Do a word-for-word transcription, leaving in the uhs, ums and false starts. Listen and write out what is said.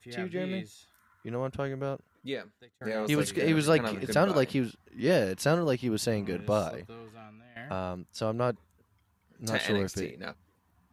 to you, Jeremy? These... You know what I'm talking about? Yeah. yeah he was. Like, he was like. Kind of it sounded like he was. Yeah. It sounded like he was saying goodbye. Those on there. Um. So I'm not. Not to sure N X T, if it. No.